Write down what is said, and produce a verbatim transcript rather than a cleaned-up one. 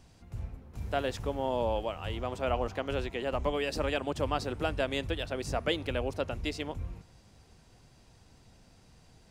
Tales como, bueno, ahí vamos a ver algunos cambios, así que ya tampoco voy a desarrollar mucho más el planteamiento. Ya sabéis, a Pain que le gusta tantísimo.